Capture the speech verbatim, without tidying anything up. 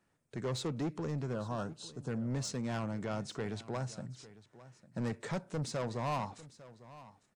to go so deeply into their hearts that they're missing out on God's greatest blessings. And they've cut themselves off